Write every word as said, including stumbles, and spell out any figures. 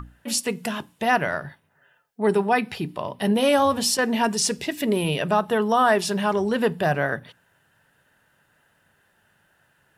that got better were the white people. And they all of a sudden had this epiphany about their lives and how to live it better.